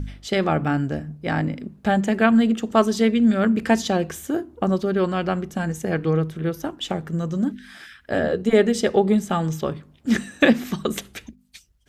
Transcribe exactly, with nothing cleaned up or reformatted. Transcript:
şey var bende. Yani Pentagram'la ilgili çok fazla şey bilmiyorum. Birkaç şarkısı. Anatolia onlardan bir tanesi, eğer doğru hatırlıyorsam şarkının adını. Ee, diğeri de şey O Gün Sanlısoy. En fazla.